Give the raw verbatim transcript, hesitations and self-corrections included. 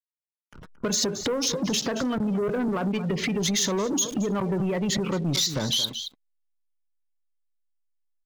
Per sectors destaquen la millora en l'àmbit de fires i salons i en el de diaris i revistes.